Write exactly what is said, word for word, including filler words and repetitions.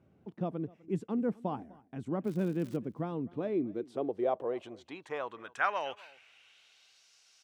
Coven is under fire as representatives of the Crown claim that some of the operations detailed in the tell-all